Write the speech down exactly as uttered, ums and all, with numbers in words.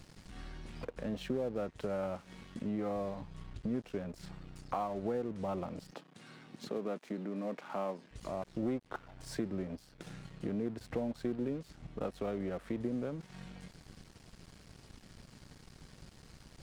ensure that uh, your nutrients are well balanced so that you do not have uh, weak seedlings. You need strong seedlings, that's why we are feeding them.